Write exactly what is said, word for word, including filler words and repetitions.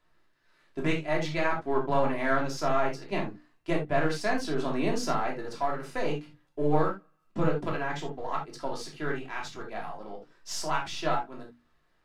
The big edge gap, we're blowing air on the sides. Again, get better sensors on the inside that it's harder to fake, or put, a, put an actual block. It's called a security astragal. It'll slap shut when the